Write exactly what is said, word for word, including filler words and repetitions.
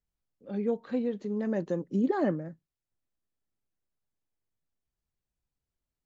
Ay, yok, hayır, dinlemedim. İyiler mi?